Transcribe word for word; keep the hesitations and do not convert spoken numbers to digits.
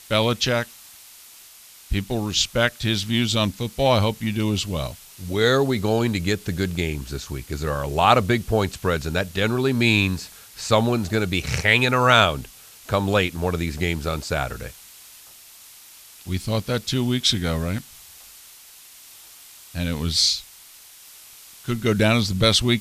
Belichick. People respect his views on football. I hope you do as well. Where are we going to get the good games this week? Because there are a lot of big point spreads, and that generally means someone's going to be hanging around come late in one of these games on Saturday. We thought that two weeks ago, right? And it was could go down as the best week